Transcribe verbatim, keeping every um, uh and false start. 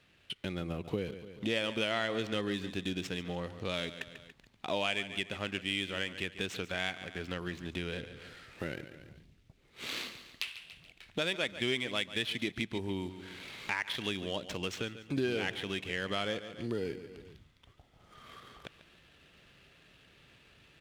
and then they'll quit. Yeah, they'll be like, all right, well, there's no reason to do this anymore. Like, oh, I didn't get the one hundred views, or I didn't get this or that. Like, there's no reason to do it. Right. I think, like, doing it like this should get people who actually want to listen, yeah. actually care about it. Right.